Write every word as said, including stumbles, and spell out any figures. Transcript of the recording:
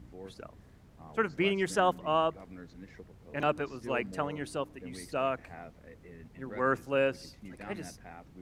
So, sort of beating yourself up, and up it was like telling yourself that you suck, you're worthless. Like, I just